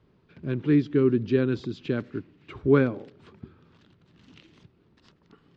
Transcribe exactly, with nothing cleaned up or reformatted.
And please go to Genesis chapter twelve.